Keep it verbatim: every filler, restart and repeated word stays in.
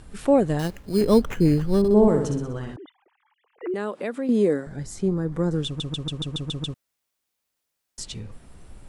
Before that, we oak trees were lords in the land. Now every year I see my brothers you.